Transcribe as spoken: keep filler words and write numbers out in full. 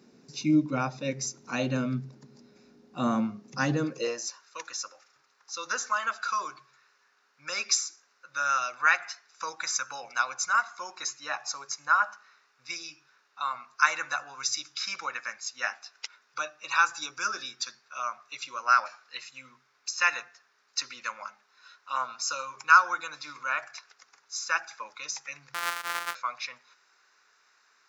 Q graphics item um, item is focusable. So this line of code makes the rect focusable. Now it's not focused yet, so it's not the um, item that will receive keyboard events yet, but it has the ability to, um, if you allow it, if you set it to be the one. Um, so now we're going to do rect set focus and function